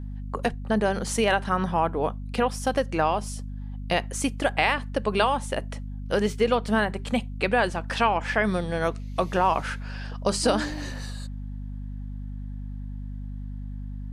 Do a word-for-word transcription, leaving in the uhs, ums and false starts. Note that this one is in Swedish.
Går, öppnar dörren och ser att han har då krossat ett glas. Eh, sitter och äter på glaset. Och det, det låter som att han äter knäckebröd. Så han krasar i munnen och, och glas. Och så...